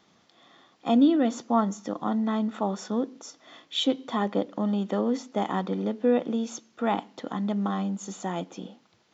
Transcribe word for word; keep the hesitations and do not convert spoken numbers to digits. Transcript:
any response to online falsehoods should target only those that are deliberately spread to undermine society